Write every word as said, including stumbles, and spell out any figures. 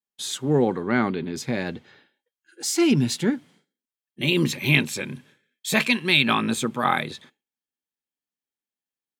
swirled around in his head. "Say, mister." "Name's Hanson. Second mate on the Surprise.